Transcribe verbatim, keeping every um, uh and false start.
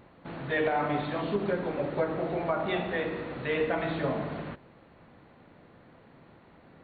de la misión Sucre como cuerpo combatiente de esta misión.